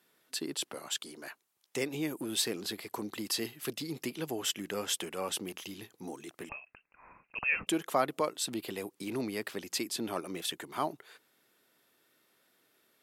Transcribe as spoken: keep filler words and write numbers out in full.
til et spørgeskema. Den her udsendelse kan kun blive til, fordi en del af vores lyttere støtter os med et lille månedligt beløb. Støt Kvartibold, så vi kan lave endnu mere kvalitetsindhold om F C København.